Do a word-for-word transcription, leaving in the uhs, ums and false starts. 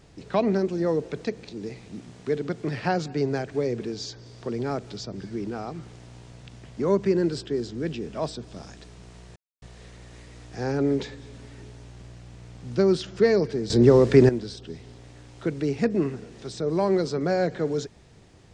Continental Europe particularly, Great Britain has been that way but is pulling out to some degree now. European industry is rigid, ossified. And those frailties in European industry could be hidden for so long as America was